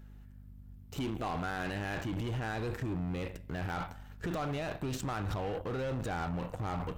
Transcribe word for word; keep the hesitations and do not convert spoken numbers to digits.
ทีมต่อมานะฮะทีมที่ห้าก็คือเมทนะครับคือตอนนี้กริชมานเขาเริ่มจะหมดความอด